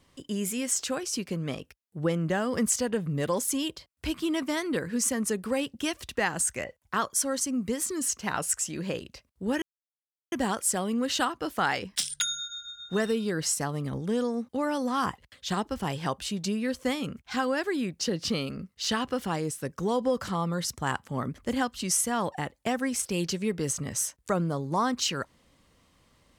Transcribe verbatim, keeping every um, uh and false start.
Easiest choice you can make. Window instead of middle seat? Picking a vendor who sends a great gift basket? Outsourcing business tasks you hate? What about selling with Shopify? Whether you're selling a little or a lot, Shopify helps you do your thing, however you cha-ching. Shopify is the global commerce platform that helps you sell at every stage of your business. From the launch your